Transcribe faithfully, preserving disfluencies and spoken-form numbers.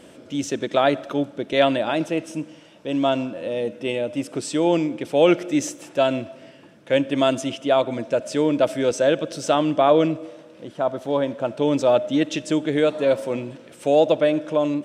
diese Begleitgruppe gerne einsetzen. Wenn man äh, der Diskussion gefolgt ist, dann könnte man sich die Argumentation dafür selber zusammenbauen. Ich habe vorhin Kantonsrat Dietschi zugehört, der von Vorderbänklern